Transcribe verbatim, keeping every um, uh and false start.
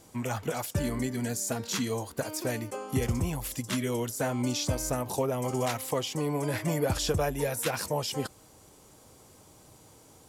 رفت رفتی و میدونستم چی عقدت، ولی یه رو میافتی گیر ارزم. میشناسم خودم و رو حرفاش میمونه میبخشه، ولی از زخماش میخ